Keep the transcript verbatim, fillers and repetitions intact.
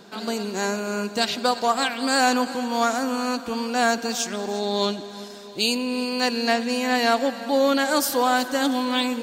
أن تحبط أعمالكم وأنتم لا تشعرون إن الذين يغضون أصواتهم عند